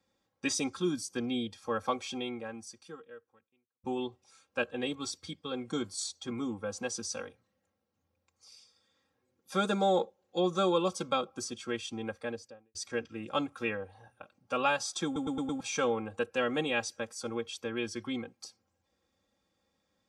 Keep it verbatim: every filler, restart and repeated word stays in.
This includes the need for a functioning and secure airport in Kabul that enables people and goods to move as necessary. Furthermore, although a lot about the situation in Afghanistan is currently unclear, the last two have shown that there are many aspects on which there is agreement.